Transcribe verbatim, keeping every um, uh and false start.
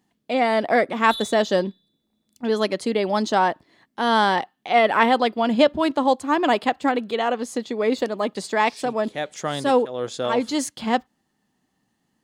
and or half the session. It was like a two day one shot. Uh, and I had like one hit point the whole time, and I kept trying to get out of a situation and like distract she someone. Kept trying so to kill herself. I just kept